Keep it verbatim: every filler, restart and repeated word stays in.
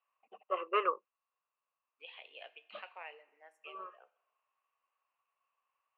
يستهبلوا. دي حقيقة بيضحكوا على الناس جامد مم. أوي.